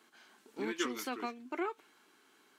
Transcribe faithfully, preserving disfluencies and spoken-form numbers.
Учился как брат?